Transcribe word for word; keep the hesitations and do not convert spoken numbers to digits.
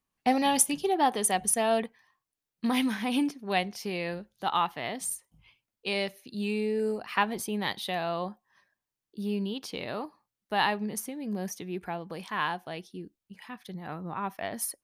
And when I was thinking about this episode, my mind went to The Office. If you haven't seen that show, you need to, but I'm assuming most of you probably have, like, you you have to know The Office.